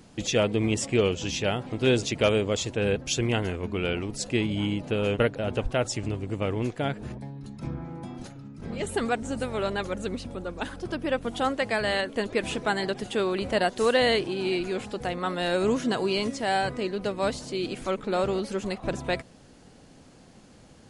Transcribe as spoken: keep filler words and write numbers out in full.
Życia do miejskiego życia. No to jest ciekawe właśnie te przemiany w ogóle ludzkie i to brak adaptacji w nowych warunkach. Jestem bardzo zadowolona, bardzo mi się podoba. To dopiero początek, ale ten pierwszy panel dotyczył literatury i już tutaj mamy różne ujęcia tej ludowości i folkloru z różnych perspektyw.